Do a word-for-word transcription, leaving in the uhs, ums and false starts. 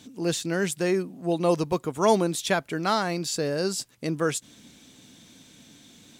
listeners, they will know the book of Romans chapter nine says in verse